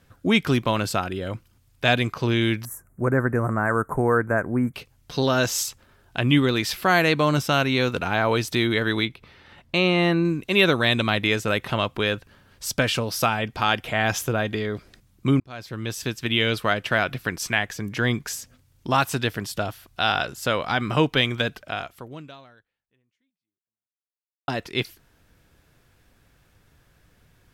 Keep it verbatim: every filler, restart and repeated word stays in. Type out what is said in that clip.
weekly bonus audio. That includes whatever Dylan and I record that week, plus a new release Friday bonus audio that I always do every week, and any other random ideas that I come up with, special side podcasts that I do, Moon Pies for Misfits videos where I try out different snacks and drinks, lots of different stuff. Uh, so I'm hoping that uh, for one dollar, but if